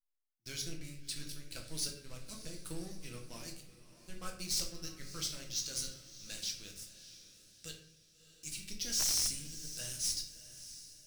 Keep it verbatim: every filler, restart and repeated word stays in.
There's going to be two or three couples that you're like, okay, cool, you know, like. There might be someone that your personality just doesn't mesh with. But if you could just see the best,